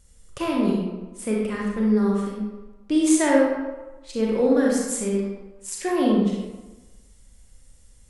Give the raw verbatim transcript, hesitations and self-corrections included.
"Can you?" said Catherine, laughing. "Be so," she had almost said, "strange."